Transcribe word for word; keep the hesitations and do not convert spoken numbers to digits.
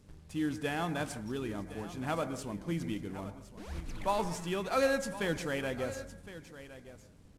Tears down. That's really unfortunate. How about this one? Please be a good one. Balls of Steel. Okay, that's a fair trade, I guess.